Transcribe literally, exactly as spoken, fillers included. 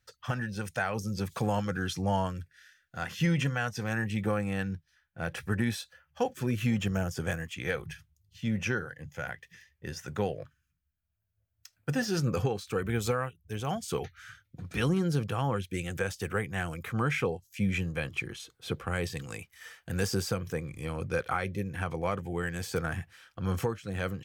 hundreds of thousands of kilometers long, uh, huge amounts of energy going in uh, to produce hopefully huge amounts of energy out. Huger, in fact, is the goal. But this isn't the whole story, because there are, there's also billions of dollars being invested right now in commercial fusion ventures, surprisingly. And this is something, you know, that I didn't have a lot of awareness, and I um, unfortunately haven't